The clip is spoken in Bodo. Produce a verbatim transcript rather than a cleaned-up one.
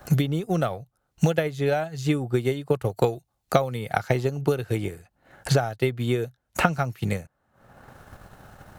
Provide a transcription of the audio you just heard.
बिनि उनाव मोदाइजोआ जिउ गैयै गथ'खौ गावनि आखाइजों बोर होयो जाहाथे बियो थांखांफिनो।